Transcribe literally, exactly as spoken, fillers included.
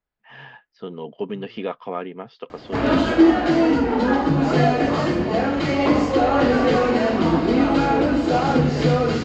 そのゴミの日が変わりますとか、そういうの知らない。